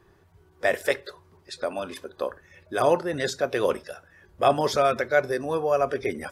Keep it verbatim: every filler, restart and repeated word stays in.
Perfecto, exclamó el inspector. La orden es categórica. Vamos a atacar de nuevo a la pequeña.